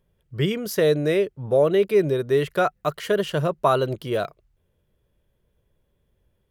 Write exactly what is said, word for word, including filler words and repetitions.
भीमसेन ने, बौने के निर्देश का, अक्षरशः पालन किया